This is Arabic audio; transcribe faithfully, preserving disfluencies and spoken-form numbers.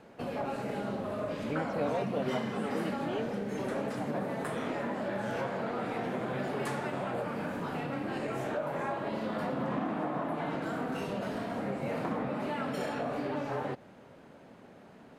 دي مسيرات ولا نقول اتنين؟